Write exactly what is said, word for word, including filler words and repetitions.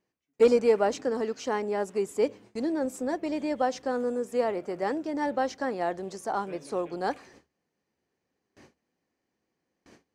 Belediye Başkanı Haluk Şahin Yazgı ise günün anısına belediye başkanlığını ziyaret eden Genel Başkan Yardımcısı Ahmet Sorgun'a